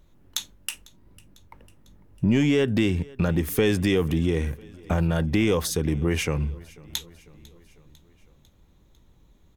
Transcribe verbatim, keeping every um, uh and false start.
New Year Day na the first day of the year and na day of celebration.